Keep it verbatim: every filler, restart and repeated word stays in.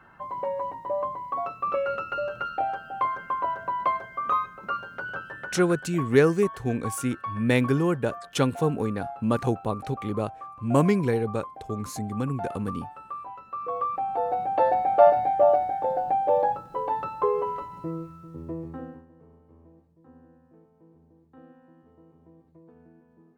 ꯅꯦꯇ꯭ꯔꯋꯇꯤ ꯔꯦꯜꯋꯦ ꯊꯣꯡ ꯑꯁꯤ ꯃꯦꯡꯒꯂꯣꯔꯗ ꯆꯪꯐꯝ ꯑꯣꯏꯅ ꯃꯊꯧ ꯄꯥꯡꯊꯣꯛꯂꯤꯕ ꯃꯃꯤꯡ ꯂꯩꯔꯕ ꯊꯣꯡꯁꯤꯡꯒꯤ ꯃꯅꯨꯡꯗ ꯑꯃꯅꯤ꯫